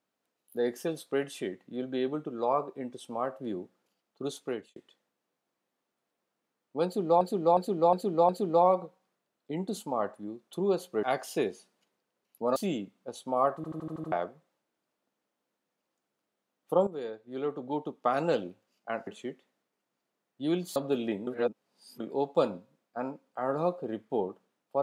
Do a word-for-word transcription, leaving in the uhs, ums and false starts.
the Excel spreadsheet, you'll be able to log into SmartView through spreadsheet. Once you log, once you log, once you log, once you log, once you log into SmartView through a spreadsheet, access one see a SmartView tab, from where you'll have to go to panel and spreadsheet. You will sub the link, will open an ad hoc report